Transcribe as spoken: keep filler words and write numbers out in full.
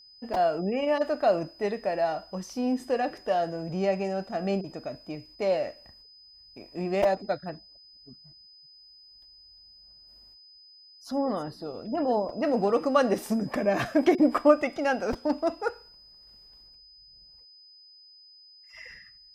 なんかウェアとか売ってるから推しインストラクターの売り上げのためにとかって言ってウェアとか買っそうなんですよ。でも、でもご、ろくまんで済むから健康的なんだと思う。